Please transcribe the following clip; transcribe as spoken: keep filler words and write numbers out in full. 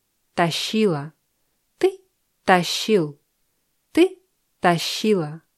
тащила, ты тащил, ты тащила.